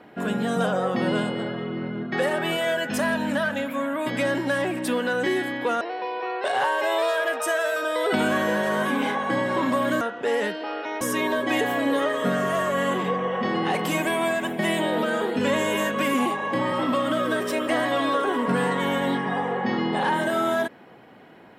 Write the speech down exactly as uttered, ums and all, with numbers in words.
When you love her, baby, anytime, not even ruga night, you wanna live qua. I don't wanna turn away, I'm on a bed, seen a bit from no way. I give you everything, my baby, but I'm not changing my brain. I don't wanna.